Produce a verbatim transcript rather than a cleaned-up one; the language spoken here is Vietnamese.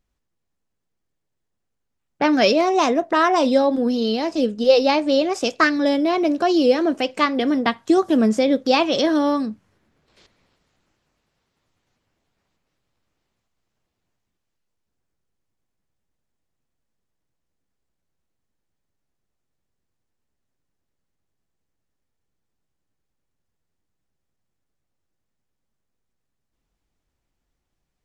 Tao nghĩ á, là lúc đó là vô mùa hè á, thì giá giá vé nó sẽ tăng lên á, nên có gì á mình phải canh để mình đặt trước thì mình sẽ được giá rẻ hơn.